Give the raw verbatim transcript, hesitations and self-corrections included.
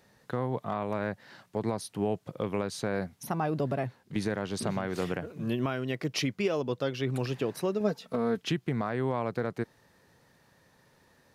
ale podľa stôp v lese sa majú dobre. Vyzerá, že sa majú dobre. Majú nejaké čipy alebo tak, že ich môžete odsledovať? Čipy majú, ale teda tie